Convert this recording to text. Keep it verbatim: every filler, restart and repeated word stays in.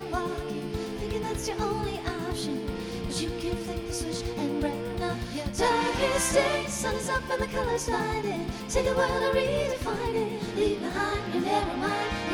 walking, thinking that's your only option, but you can flick the switch and brighten up your darkest day. Sun is up and the colors finding, take a while to redefine it, leave behind your narrow mind.